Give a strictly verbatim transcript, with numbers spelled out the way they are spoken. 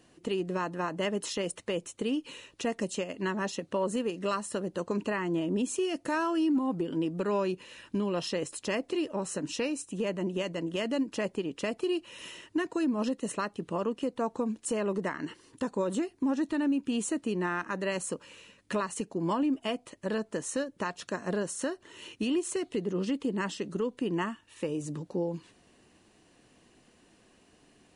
tri dva dva devet šest pet tri čekat će na vaše pozive i glasove tokom trajanja emisije, kao i mobilni broj nula šest četiri osam šest jedan jedan jedan četiri četiri na koji možete slati poruke tokom celog dana. Također možete nam i pisati na adresu klasikumolim at r t s tačka r s ili se pridružiti našoj grupi na Facebooku.